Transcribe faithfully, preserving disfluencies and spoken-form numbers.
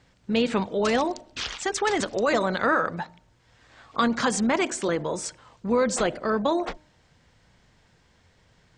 Made from oil? Since when is oil an herb? On cosmetics labels, words like herbal,